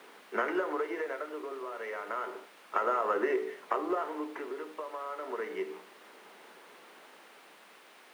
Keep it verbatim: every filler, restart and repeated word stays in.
நல்ல முறையில நடந்து கொள்வாரையானால், அதாவது அல்லாஹ்வுக்கு விருப்பமான முறையில்